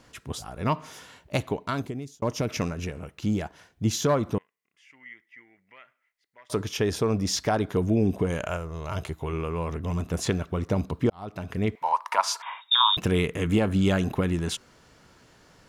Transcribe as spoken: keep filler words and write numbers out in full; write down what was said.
ci può stare, no? Ecco, anche nei social c'è una gerarchia. Di solito su YouTube, posto che ci sono discariche ovunque, eh, anche con la loro regolamentazione a qualità un po' più alta, anche nei podcast, mentre eh, via via in quelli del